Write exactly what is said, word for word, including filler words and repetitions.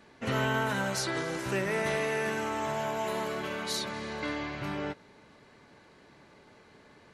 Más